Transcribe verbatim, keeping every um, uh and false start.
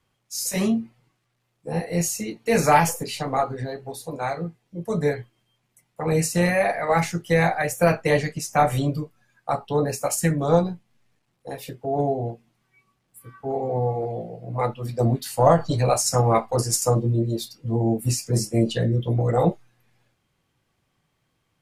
sem, né, esse desastre chamado Jair Bolsonaro em poder. Então esse é, eu acho que é a estratégia que está vindo à tona esta semana. É, ficou, ficou uma dúvida muito forte em relação à posição do ministro, do vice-presidente Hamilton Mourão.